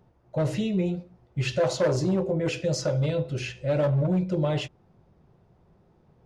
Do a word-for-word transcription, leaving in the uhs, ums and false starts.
Confie em mim, estar sozinho com meus pensamentos era muito mais